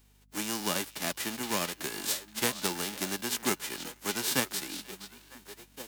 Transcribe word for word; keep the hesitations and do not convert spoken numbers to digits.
Real-life captioned eroticas. Check the link in the description for the sexy.